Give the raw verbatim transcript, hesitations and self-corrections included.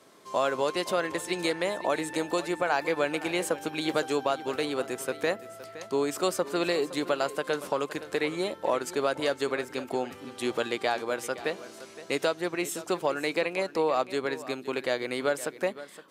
और बहुत ही अच्छा और इंटरेस्टिंग गेम है। और इस गेम को जी पर आगे बढ़ने के लिए सबसे पहले ये बात जो बात बोल रहे हैं ये बात देख सकते हैं। तो इसको सबसे पहले जी पर लास्ट तक फॉलो करते रहिए और उसके बाद ही आप जो पर इस गेम को जी पर लेके आगे बढ़ सकते हैं। नहीं तो आप जो पर इसको फॉलो नहीं करेंगे तो आप जो पर इस गेम को लेके आगे नहीं बढ़ सकते।